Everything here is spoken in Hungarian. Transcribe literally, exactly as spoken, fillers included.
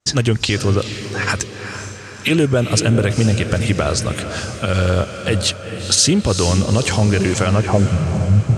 nagyon két oldal. Hát élőben az emberek mindenképpen hibáznak. Egy színpadon a nagy hangerővel, nagy hang